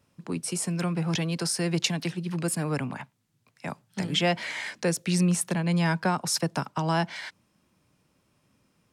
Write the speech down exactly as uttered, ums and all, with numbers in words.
pojící syndrom, vyhoření, to si většina těch lidí vůbec neuvědomuje. Jo, hmm. Takže to je spíš z mé strany nějaká osvěta, ale